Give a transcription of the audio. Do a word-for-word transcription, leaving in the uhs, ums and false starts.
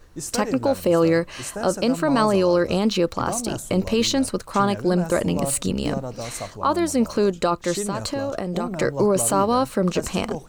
technical failure of inframalleolar angioplasty in patients with chronic limb-threatening ischemia. Authors include Doctor Sato and Doctor Urasawa from Japan.